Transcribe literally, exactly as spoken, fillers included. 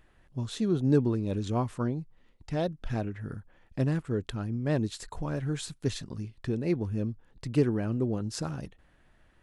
While she was nibbling at his offering, Tad patted her, and after a time managed to quiet her sufficiently to enable him to get around to one side.